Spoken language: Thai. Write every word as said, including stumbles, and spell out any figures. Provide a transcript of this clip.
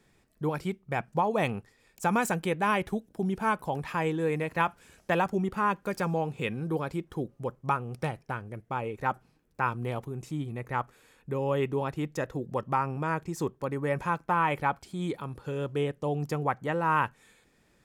ดวงอาทิตย์แบบว้าแหว่งสามารถสังเกตได้ทุกภูมิภาคของไทยเลยนะครับแต่ละภูมิภาคก็จะมองเห็นดวงอาทิตย์ถูกบดบังแตกต่างกันไปครับตามแนวพื้นที่นะครับโดยดวงอาทิตย์จะถูกบดบังมากที่สุดบริเวณภาคใต้ครับที่อำเภอเบตงจังหวัดยะลา